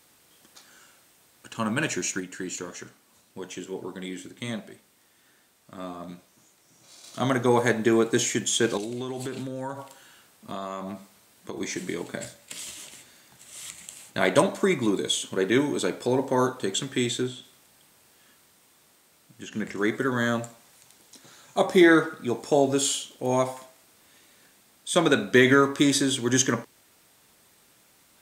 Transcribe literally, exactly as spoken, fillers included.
a ton of miniature street tree structure, which is what we're going to use for the canopy. Um, I'm going to go ahead and do it. This should sit a little bit more, um, but we should be okay. Now I don't pre-glue this. What I do is I pull it apart, take some pieces, I'm just going to drape it around. Up here you'll pull this off. Some of the bigger pieces we're just going to